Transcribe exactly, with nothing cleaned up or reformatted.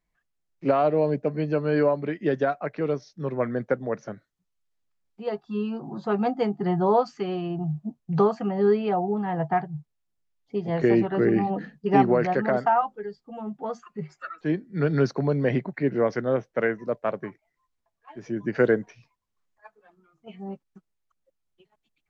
Claro, a mí también ya me dio hambre. ¿Y allá a qué horas normalmente almuerzan? Y aquí usualmente entre doce doce mediodía, una de la tarde. Sí, ya a Ok, estas ok. horas uno, digamos, Igual ya ha que acá, almorzado, pero es como un postre. sí, no, no es como en México que lo hacen a las tres de la tarde, que sí es diferente.